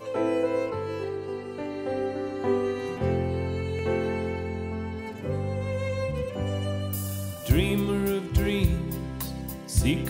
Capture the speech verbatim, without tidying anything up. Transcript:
Dreamer of dreams, seeker